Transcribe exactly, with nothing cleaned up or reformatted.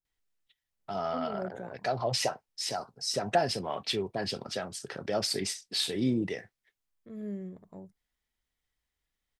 呃，刚好想想想干什么就干什么这样子，可能比较随随意一点。嗯，